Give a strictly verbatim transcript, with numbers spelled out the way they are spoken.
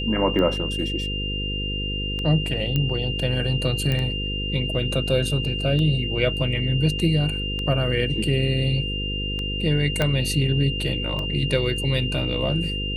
de motivación, sí, sí, sí. Ok, voy a tener entonces en cuenta todos esos detalles y voy a ponerme a investigar para ver Sí. qué, qué beca me sirve y qué no. Y te voy comentando, ¿vale?